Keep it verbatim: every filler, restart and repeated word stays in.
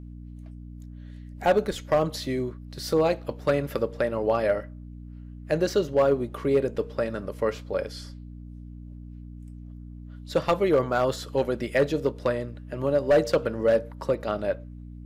Abacus prompts you to select a plane for the planar wire, and this is why we created the plane in the first place. So hover your mouse over the edge of the plane, and when it lights up in red, click on it.